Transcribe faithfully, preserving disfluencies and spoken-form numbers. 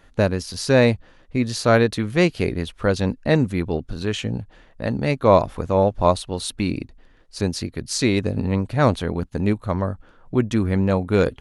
That is to say, he decided to vacate his present enviable position and make off with all possible speed, since he could see that an encounter with the newcomer would do him no good.